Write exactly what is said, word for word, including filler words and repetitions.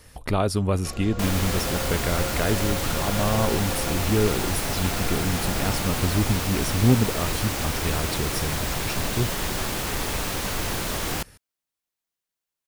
auch klar ist, um was es geht, nämlich um das Gladbecker Geiseldrama, und hier ist das Wichtige, irgendwie zum ersten Mal versuchen die es nur mit Archivmaterial zu erzählen, die Geschichte.